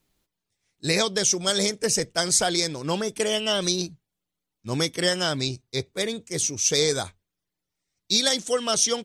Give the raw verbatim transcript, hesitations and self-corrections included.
Lejos de sumar gente, se están saliendo. No me crean a mí, no me crean a mí. Esperen que suceda. Y la información